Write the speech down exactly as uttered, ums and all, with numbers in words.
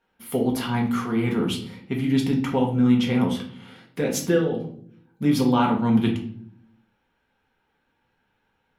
full-time creators, if you just did twelve million channels, that still leaves a lot of room to